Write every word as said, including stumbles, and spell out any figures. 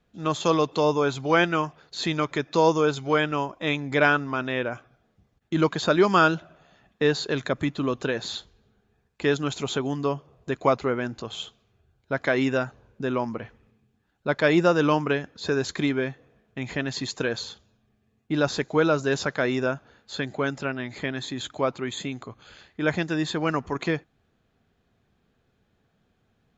No solo todo es bueno, sino que todo es bueno en gran manera. Y lo que salió mal es el capítulo tres, que es nuestro segundo de cuatro eventos, la caída del hombre. La caída del hombre se describe en Génesis tres, y las secuelas de esa caída se encuentran en Génesis cuatro y cinco. Y la gente dice, bueno, ¿por qué?